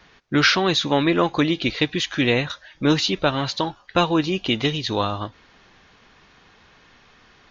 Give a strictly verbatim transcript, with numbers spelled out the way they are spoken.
Le chant est souvent mélancolique et crépusculaire, mais aussi par instants parodique et dérisoire.